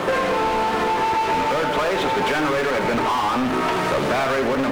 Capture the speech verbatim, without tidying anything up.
In third place, if the generator had been on, the battery wouldn't have